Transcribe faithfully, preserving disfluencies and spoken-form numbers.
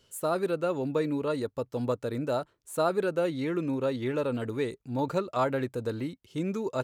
ಸಾವಿರದ ಒಂಬೈನೂರ ಎಪ್ಪತ್ತೊಂಬತ್ತರಿಂದ ಸಾವಿರದ ಏಳುನೂರ ಏಳರ ನಡುವೆ ಮೊಘಲ್ ಆಡಳಿತದಲ್ಲಿ ಹಿಂದೂ